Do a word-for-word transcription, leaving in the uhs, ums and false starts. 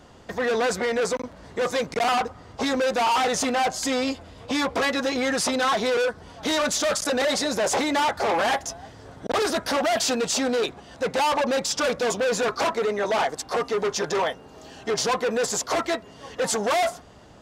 for your lesbianism. You'll think God, he who made the eye, does he not see? He who planted the ear, does he not hear? He who instructs the nations, does he not correct? What is the correction that you need? That God will make straight those ways that are crooked in your life. It's crooked what you're doing. Your drunkenness is crooked. It's rough.